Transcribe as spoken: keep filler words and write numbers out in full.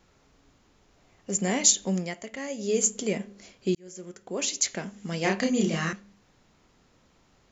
знаешь, у меня такая есть ли ее зовут кошечка моя камиля